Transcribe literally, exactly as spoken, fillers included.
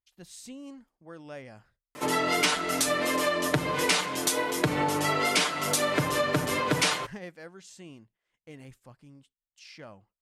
The scene where Leia I have ever seen in a fucking show.